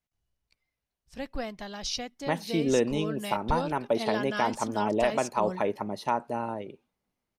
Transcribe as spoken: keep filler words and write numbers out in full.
แมชชีนเลิร์นนิ่งสามารถนำไปใช้ในการทำนายและบรรเทาภัยธรรมชาติได้